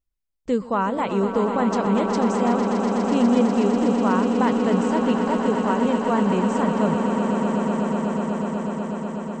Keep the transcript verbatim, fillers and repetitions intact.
Từ khóa là yếu tố quan trọng nhất trong ét e o. Khi nghiên cứu từ khóa, bạn cần xác định các từ khóa liên quan đến sản phẩm.